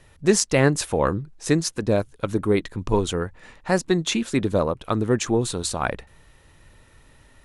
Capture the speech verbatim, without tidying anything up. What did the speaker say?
This dance form, since the death of the great composer, has been chiefly developed on the virtuoso side.